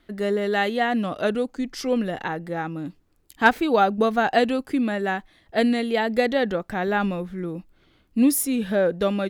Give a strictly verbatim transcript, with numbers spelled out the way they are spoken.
Gelela ya nɔ eɖokui trom le agea me. Hafi wòagbɔ va eɖokui me la, enelia ge ɖe ɖɔka la me ʋlo. Nu si he dɔme